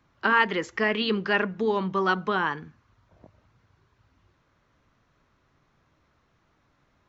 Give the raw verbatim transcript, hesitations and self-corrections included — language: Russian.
Адрес Карим Горбом Балабан.